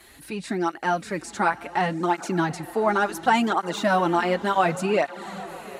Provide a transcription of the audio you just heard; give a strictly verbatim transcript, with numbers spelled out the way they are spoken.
featuring on Eldrick's track uh, nineteen ninety-four, and I was playing it on the show and I had no idea